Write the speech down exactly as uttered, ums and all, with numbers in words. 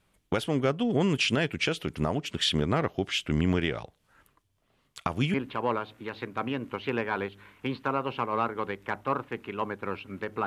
восьмом году он начинает участвовать в научных семинарах общества «Мемориал». А в июле...